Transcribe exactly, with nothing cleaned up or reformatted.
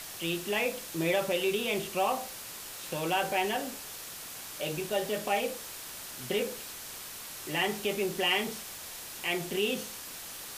street light made of L E D and straw, solar panel, agriculture pipe, drip, landscaping plants and trees,